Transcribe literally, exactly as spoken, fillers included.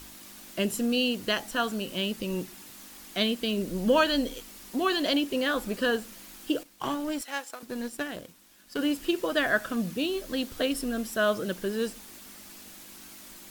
And to me, that tells me anything, anything more than, more than anything else, because he always has something to say. So these people that are conveniently placing themselves in a position,